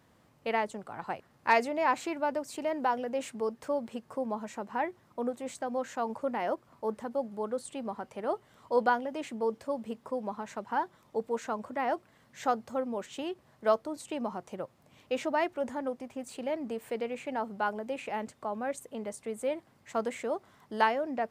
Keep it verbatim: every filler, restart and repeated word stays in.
এর আয়োজন করা হয়। আয়োজনে আশীর্বাদক ছিলেন বাংলাদেশ বৌদ্ধ ভিক্ষু মহাসভার উনত্রিশতম সংঘনায়ক অধ্যাপক বনশ্রী মহাথেরো ও বাংলাদেশ বৌদ্ধ ভিক্ষু মহাসভা উপসংঘনায়ক সদ্ধর্মর্ষি রতনশ্রী মহাথেরো। এ সভায় প্রধান অতিথি ছিলেন দি federation of Bangladesh and commerce ইন্ডাস্ট্রিজের সদস্য লায়ন